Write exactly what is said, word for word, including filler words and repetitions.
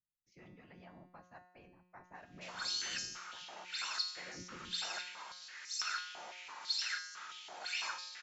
Yo le llamo pasar pena, pasar vergüenza. Pero sí.